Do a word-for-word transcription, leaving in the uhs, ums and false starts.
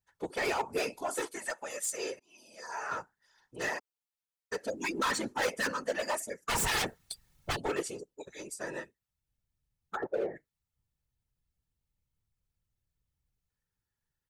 Porque aí alguém com certeza conheceria, né? Ter uma imagem para entrar na delegacia e fazer um boletim de ocorrência, né?